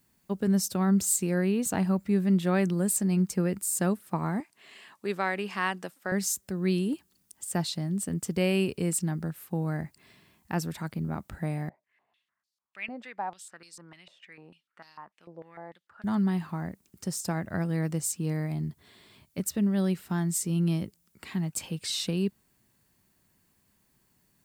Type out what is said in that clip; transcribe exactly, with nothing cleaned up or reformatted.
Open the Storm series. I hope you've enjoyed listening to it so far. We've already had the first three sessions, and today is number four as we're talking about prayer. Brain Injury Bible Study is a ministry that the Lord put on my heart to start earlier this year, and it's been really fun seeing it kind of take shape